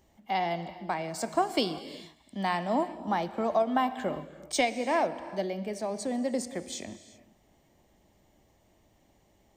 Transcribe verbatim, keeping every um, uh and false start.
and buy us a coffee. Nano, micro or macro. Check it out. The link is also in the description.